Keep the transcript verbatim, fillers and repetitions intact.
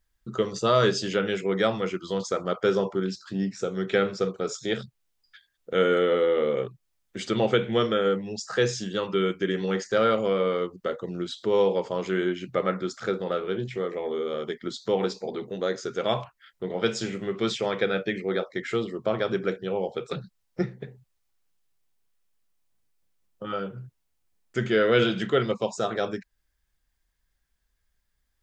comme ça. Et si jamais je regarde, moi, j'ai besoin que ça m'apaise un peu l'esprit, que ça me calme, ça me fasse rire. Euh, Justement, en fait, moi, ma- mon stress, il vient de- d'éléments extérieurs, euh, bah, comme le sport. Enfin, j'ai, j'ai pas mal de stress dans la vraie vie, tu vois, genre le- avec le sport, les sports de combat, et cetera. Donc, en fait, si je me pose sur un canapé et que je regarde quelque chose, je veux pas regarder Black Mirror, en fait. Ouais. Donc, euh, ouais, j'ai- du coup, elle m'a forcé à regarder